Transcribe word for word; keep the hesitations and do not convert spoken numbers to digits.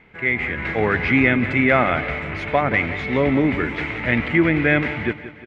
or G M T I, spotting slow movers and cueing them